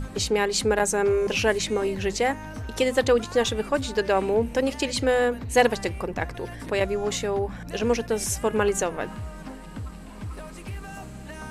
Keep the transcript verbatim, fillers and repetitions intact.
Śmialiśmy razem, drżeliśmy o ich życie i kiedy zaczęły dzieci nasze wychodzić do domu, to nie chcieliśmy zerwać tego kontaktu. Pojawiło się, że może to sformalizować.